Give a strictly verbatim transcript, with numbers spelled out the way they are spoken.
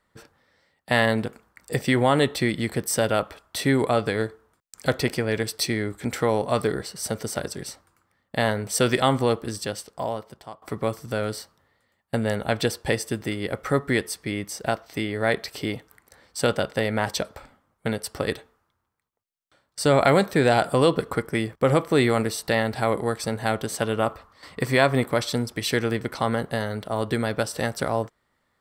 And if you wanted to, you could set up two other articulators to control other synthesizers. And so the envelope is just all at the top for both of those. And then I've just pasted the appropriate speeds at the right key so that they match up when it's played. So I went through that a little bit quickly, but hopefully you understand how it works and how to set it up. If you have any questions, be sure to leave a comment and I'll do my best to answer all of them.